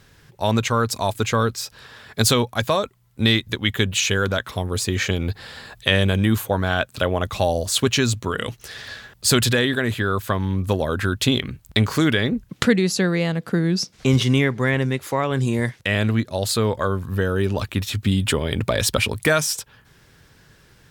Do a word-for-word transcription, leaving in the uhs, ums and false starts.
on the charts, off the charts. And so I thought, Nate, that we could share that conversation in a new format that I want to call Switches Brew. So today you're going to hear from the larger team, including producer Rihanna Cruz, engineer Brandon McFarlane here. And we also are very lucky to be joined by a special guest.